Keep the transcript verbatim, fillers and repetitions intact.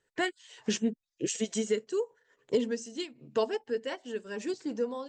Je lui, je lui disais tout et je me suis dit, en fait, peut-être je devrais juste lui demander